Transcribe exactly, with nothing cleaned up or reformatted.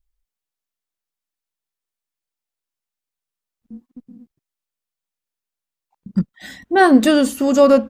那你就是苏州的